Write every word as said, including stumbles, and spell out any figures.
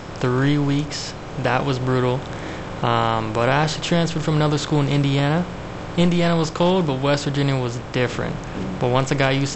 three weeks. That was brutal. Um, but I actually transferred from another school in Indiana. Indiana was cold, but West Virginia was different. But once I got used